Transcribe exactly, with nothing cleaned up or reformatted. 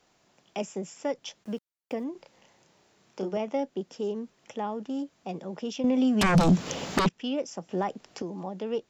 as the surge weakened, the weather became cloudy and occasionally windy, with periods of light to moderate